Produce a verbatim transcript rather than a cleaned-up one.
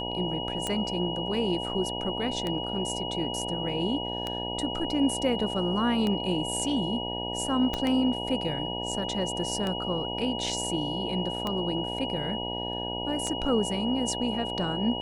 in representing the wave whose progression constitutes the ray, to put instead of a line A C, some plane figure, such as the circle H C in the following figure, by supposing, as we have done,